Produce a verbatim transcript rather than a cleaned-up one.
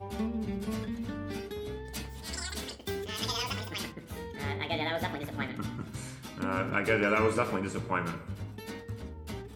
I guess, yeah, that was definitely disappointment. uh, I guess, yeah, that was definitely disappointment.